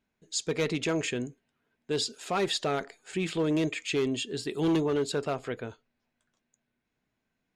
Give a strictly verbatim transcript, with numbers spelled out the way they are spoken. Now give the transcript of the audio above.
Spaghetti Junction, this five-stack, free-flowing interchange is the only one in South Africa.